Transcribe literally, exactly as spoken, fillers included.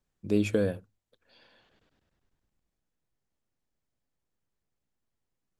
Değişiyor yani.